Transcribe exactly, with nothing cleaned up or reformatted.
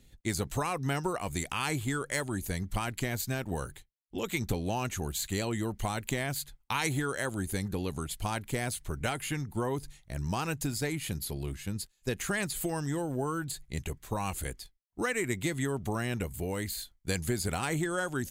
is a proud member of the I Hear Everything Podcast Network. Looking to launch or scale your podcast? I Hear Everything delivers podcast production, growth, and monetization solutions that transform your words into profit. Ready to give your brand a voice? Then visit I Hear Everything.